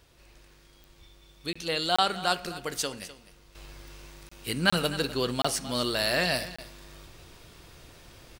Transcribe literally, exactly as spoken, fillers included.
வீட்டில் எல்லாரும் டாக்டருக்கு படித்தவங்க. என்ன நடந்திருக்கு, ஒரு மாசத்துக்கு முதல்ல